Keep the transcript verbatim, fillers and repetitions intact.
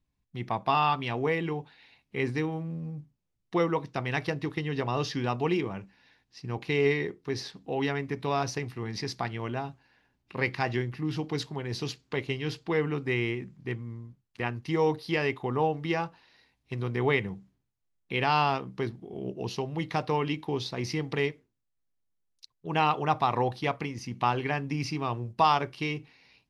Mi papá, mi abuelo, es de un pueblo que también aquí antioqueño llamado Ciudad Bolívar, sino que pues obviamente toda esta influencia española recayó incluso pues como en esos pequeños pueblos de, de, de Antioquia, de Colombia, en donde bueno, era pues o, o son muy católicos, hay siempre una, una parroquia principal grandísima, un parque